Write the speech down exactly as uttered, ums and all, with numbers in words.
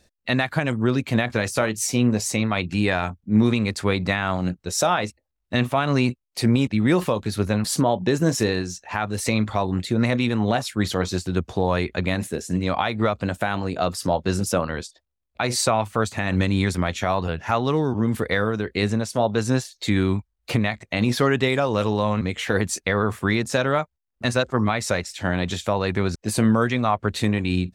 And that kind of really connected. I started seeing the same idea moving its way down the size. And finally, to me, the real focus within small businesses have the same problem too, and they have even less resources to deploy against this. And, you know, I grew up in a family of small business owners. I saw firsthand many years of my childhood how little room for error there is in a small business to connect any sort of data, let alone make sure it's error-free, et cetera. And so that's where my sights turned. I just felt like there was this emerging opportunity